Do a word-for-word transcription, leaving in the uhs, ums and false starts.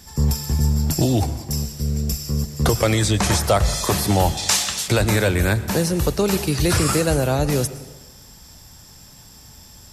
Uh, to pa ni zdaj čist tak, kot smo planirali, ne? Jaz sem po tolikih letih dela na radiju